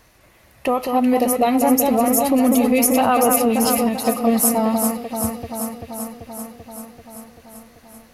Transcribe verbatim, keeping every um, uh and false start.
Dort haben wir das langsamste Wachstum und die höchste Arbeitslosigkeit, Herr Kommissar.